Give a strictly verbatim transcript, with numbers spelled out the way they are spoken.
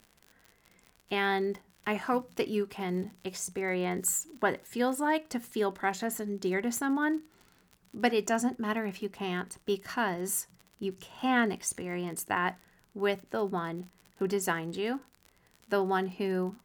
And I hope that you can experience what it feels like to feel precious and dear to someone, but it doesn't matter if you can't, because you can experience that with the one who designed you, the one who